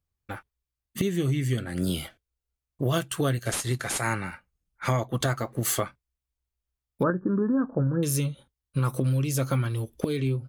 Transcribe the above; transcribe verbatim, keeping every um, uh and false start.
Na vivyo hivyo na nyie. Watu walikasirika sana, hawakutaka kufa. Walikimbilia kwa mwezi na kumuuliza kama ni ukweli